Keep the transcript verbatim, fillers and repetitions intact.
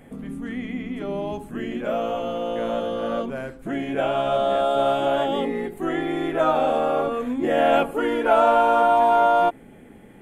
Be free, oh freedom. Gotta have that freedom. Yes, I need freedom. Yeah, freedom.